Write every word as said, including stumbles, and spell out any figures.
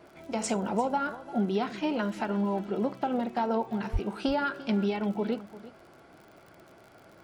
ya sea una boda, un viaje, lanzar un nuevo producto al mercado, una cirugía, enviar un currículum.